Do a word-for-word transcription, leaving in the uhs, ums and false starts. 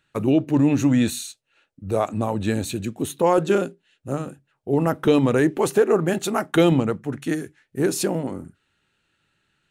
ou por um juiz da, na audiência de custódia, né, ou na Câmara, e posteriormente na Câmara, porque esse é um...